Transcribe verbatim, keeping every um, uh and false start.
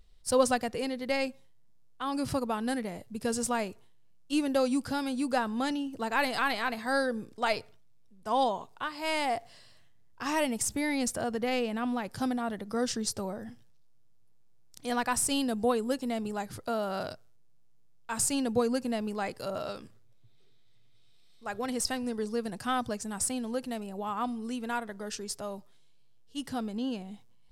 So it's like at the end of the day, I don't give a fuck about none of that, because it's like, even though you coming, you got money. Like I didn't, I didn't, I didn't heard like, dog. I had, I had an experience the other day, and I'm like coming out of the grocery store, and like I seen the boy looking at me like, uh, I seen the boy looking at me like, uh, like one of his family members live in a complex, and I seen him looking at me, and while I'm leaving out of the grocery store, he coming in.